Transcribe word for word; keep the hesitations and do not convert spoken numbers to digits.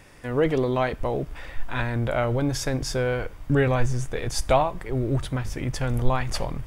A regular light bulb, and uh, when the sensor realizes that it's dark, it will automatically turn the light on.